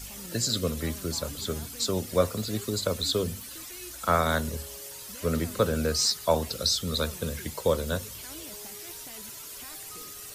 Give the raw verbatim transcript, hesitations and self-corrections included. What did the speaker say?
this is going to be the first episode. So welcome to the first episode, and I'm going to be putting this out as soon as I finish recording it.